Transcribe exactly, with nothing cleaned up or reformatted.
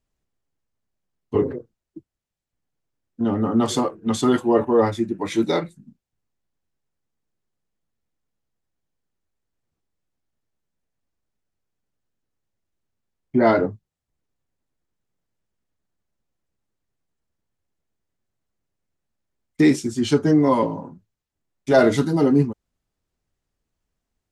Porque no, no, no, so- no suele jugar juegos así tipo shooter. Claro. Sí, sí, sí, yo tengo, claro, yo tengo lo mismo.